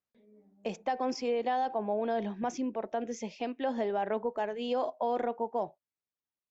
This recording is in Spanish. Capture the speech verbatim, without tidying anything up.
Está considerada como uno de los más importantes ejemplos del barroco tardío o rococó.